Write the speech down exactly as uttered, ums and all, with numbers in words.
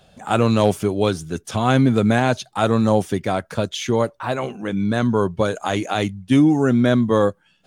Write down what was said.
I don't know if it was the time of the match. I don't know if it got cut short. I don't remember, but I, I do remember